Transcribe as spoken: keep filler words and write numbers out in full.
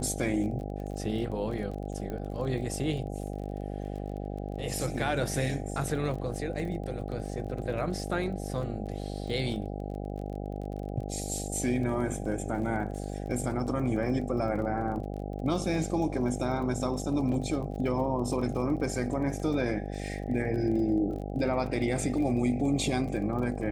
Stein. Sí, obvio, sí, obvio que sí. Esos sí. Caros, eh, hacen unos conciertos. ¿Has visto los conciertos de Rammstein? Son heavy. Sí, no, este, están a, están a otro nivel y pues la verdad, no sé, es como que me está, me está gustando mucho. Yo sobre todo empecé con esto de, del, de la batería así como muy puncheante, ¿no? De que